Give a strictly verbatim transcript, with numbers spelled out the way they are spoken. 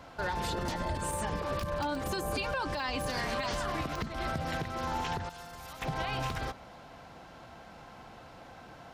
eruption that is. Um, so Steamboat Geyser has...